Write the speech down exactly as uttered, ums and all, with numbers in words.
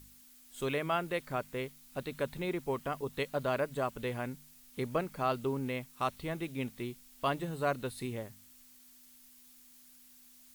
ਸੁਲੇਮਾਨ ਦੇ ਖਾਤੇ ਅਤਿਕਥਨੀ ਰਿਪੋਰਟਾਂ ਉੱਤੇ ਅਧਾਰਤ ਜਾਪਦੇ ਹਨ, ਇਬਨ ਖਾਲਦੂਨ ਨੇ ਹਾਥੀਆਂ ਦੀ ਗਿਣਤੀ ਪੰਜ ਹਜ਼ਾਰ ਦੱਸੀ ਹੈ।